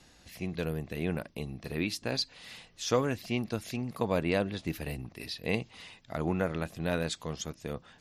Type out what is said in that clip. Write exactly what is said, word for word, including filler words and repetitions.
ciento noventa y una entrevistas sobre ciento cinco variables diferentes, ¿eh? Algunas relacionadas con socio